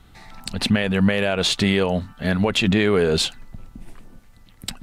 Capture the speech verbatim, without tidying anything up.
It's made, they're made out of steel. And what you do is